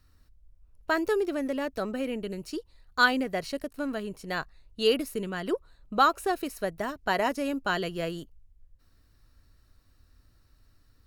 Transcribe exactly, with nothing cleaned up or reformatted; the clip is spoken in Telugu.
పంతొమ్మిది వందల తొంభై రెండు నుంచి ఆయన దర్శకత్వం వహించిన ఏడు సినిమాలు బాక్సాఫీస్ వద్ద పరాజయం పాలయ్యాయి.